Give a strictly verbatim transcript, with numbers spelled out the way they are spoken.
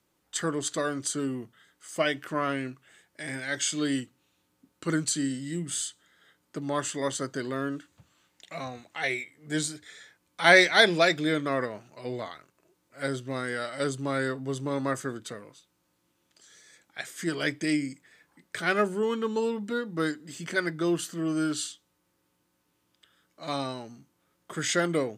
Turtle starting to fight crime and actually put into use the martial arts that they learned. Um, I this I I like Leonardo a lot as my uh, as my was one of my favorite turtles. I feel like they kind of ruined him a little bit, but he kind of goes through this um, crescendo